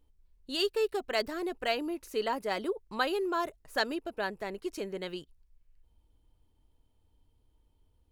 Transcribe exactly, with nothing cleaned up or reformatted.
ఏకైక ప్రధాన primate శిలాజాలు Myanmar సమీప ప్రాంతానికి చెందినవి.